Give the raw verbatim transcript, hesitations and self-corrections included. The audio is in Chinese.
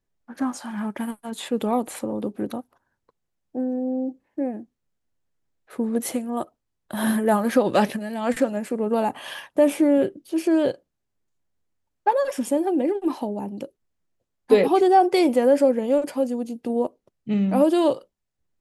我这样算来，我加拿大去了多少次了，我都不知道。嗯嗯，数不清了，两个手吧，可能两个手能数得过来。但是就是加拿大，首先它没什么好玩的，然对，后再加上电影节的时候人又超级无敌多，然嗯。后就